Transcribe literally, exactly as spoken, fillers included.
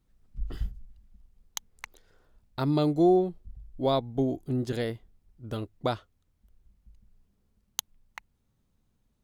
Amango wabo njre dan kpah.